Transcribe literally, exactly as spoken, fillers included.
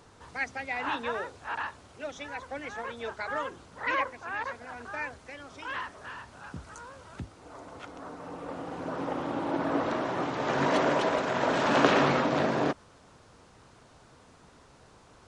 ¡Basta ya, niño! No sigas con eso, niño cabrón. Mira que si vas a levantar, que no sigas.